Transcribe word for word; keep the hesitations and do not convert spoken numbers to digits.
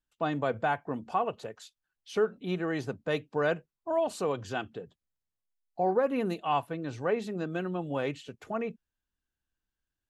explained by backroom politics, certain eateries that bake bread are also exempted. Already in the offing is raising the minimum wage to twenty